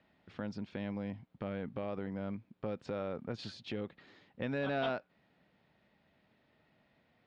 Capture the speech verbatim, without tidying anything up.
friends and family by bothering them, but uh, that's just a joke. And then uh,